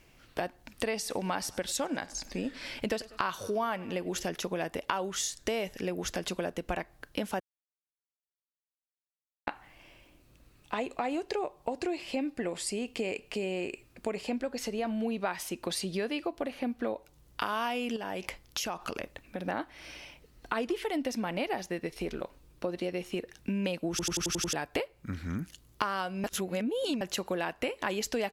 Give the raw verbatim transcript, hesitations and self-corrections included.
a tres o más personas, ¿sí? Entonces, a Juan le gusta el chocolate, a usted le gusta el chocolate, para enfatizar. Hay, hay otro, otro ejemplo, ¿sí? Que, que, por ejemplo, que sería muy básico. Si yo digo, por ejemplo, I like chocolate, ¿verdad? Hay diferentes maneras de decirlo. Podría decir, me gusta el chocolate. Uh-huh. A mí el chocolate. Ahí estoy